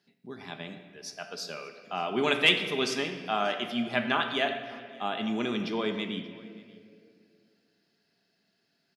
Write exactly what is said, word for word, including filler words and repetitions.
we're having this episode. Uh, we want to thank you for listening. Uh, if you have not yet, uh, and you want to enjoy maybe